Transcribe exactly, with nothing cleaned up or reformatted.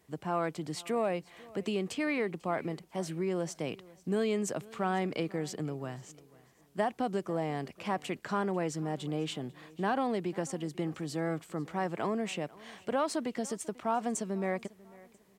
the power to destroy, but the Interior Department has real estate, millions of prime acres in the West. That public land captured Conaway's imagination, not only because it has been preserved from private ownership, but also because it's the province of American